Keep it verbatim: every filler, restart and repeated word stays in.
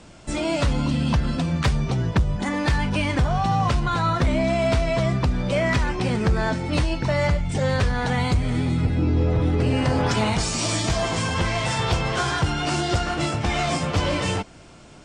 And I can hold my own head. Yeah, I can love me better than you can.